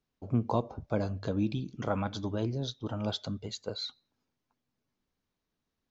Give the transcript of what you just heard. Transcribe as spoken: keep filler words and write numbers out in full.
Algun cop per a encabir-hi ramats d'ovelles durant les tempestes.